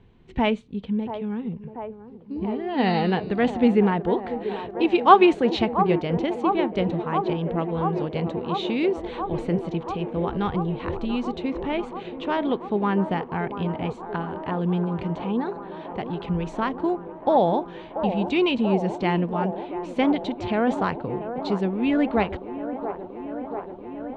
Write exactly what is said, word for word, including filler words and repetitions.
paste you can make your own. Yeah, and the recipe's in my book. If you obviously check with your dentist, if you have dental hygiene problems or dental issues or sensitive teeth or whatnot and you have to use a toothpaste, try to look for ones that are in a uh, aluminium container that you can recycle, or if you do need to use a standard one, send it to TerraCycle, which is a really great